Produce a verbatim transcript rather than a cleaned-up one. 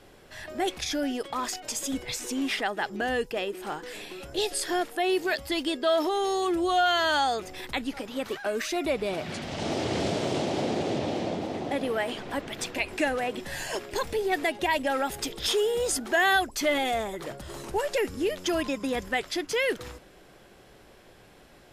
Make sure you ask to see the seashell that Mo gave her. It's her favorite thing in the whole world, and you can hear the ocean in it. Anyway, I better get going. Poppy and the gang are off to Cheese Mountain. Why don't you join in the adventure too?